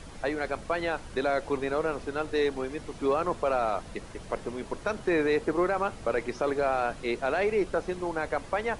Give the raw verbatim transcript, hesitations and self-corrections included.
Hay una campaña de la Coordinadora Nacional de Movimientos Ciudadanos para, que es parte muy importante de este programa, para que salga eh, al aire. Está haciendo una campaña